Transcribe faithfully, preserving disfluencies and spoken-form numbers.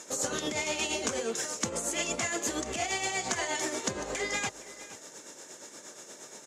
Someday we'll sit down together.